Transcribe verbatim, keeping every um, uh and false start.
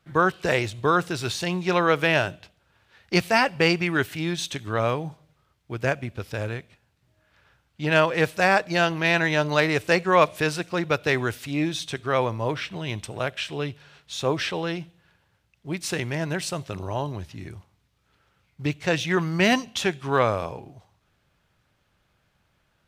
birthdays, birth is a singular event. If that baby refused to grow, would that be pathetic? You know, if that young man or young lady, if they grow up physically, but they refuse to grow emotionally, intellectually, socially, we'd say, man, there's something wrong with you. Because you're meant to grow.